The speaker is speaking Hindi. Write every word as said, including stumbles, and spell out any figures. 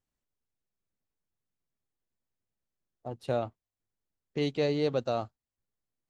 अच्छा ठीक है, ये बता,